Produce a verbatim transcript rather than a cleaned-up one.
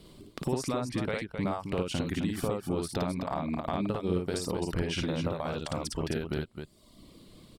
Russland direkt nach Deutschland geliefert, wo es dann an andere westeuropäische Länder weiter transportiert wird.